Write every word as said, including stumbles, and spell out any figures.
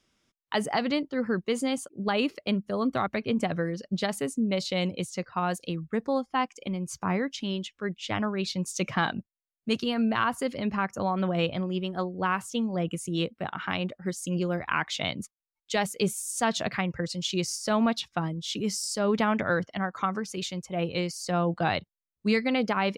As evident through her business, life, and philanthropic endeavors, Jess's mission is to cause a ripple effect and inspire change for generations to come, making a massive impact along the way and leaving a lasting legacy behind her singular actions. Jess is such a kind person. She is so much fun. She is so down to earth, and our conversation today is so good. We are going to dive